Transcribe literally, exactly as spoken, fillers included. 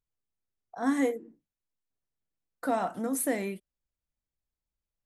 Ai, qual? Não sei.